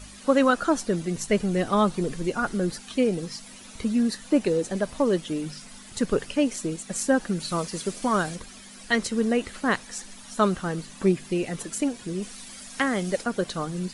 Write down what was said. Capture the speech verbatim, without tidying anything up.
for they were accustomed in stating their argument with the utmost clearness to use figures and apologies, to put cases as circumstances required, and to relate facts, sometimes briefly and succinctly, and at other times